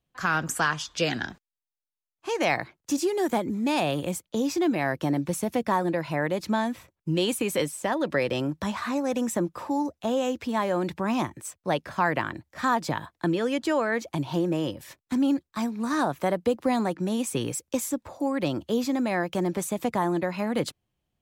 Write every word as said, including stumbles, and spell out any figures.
com slash Jana. Hey there. Did you know that May is Asian American and Pacific Islander Heritage Month? Macy's is celebrating by highlighting some cool A A P I-owned brands like Cardon, Kaja, Amelia George, and Hey Mave. I mean, I love that a big brand like Macy's is supporting Asian American and Pacific Islander heritage.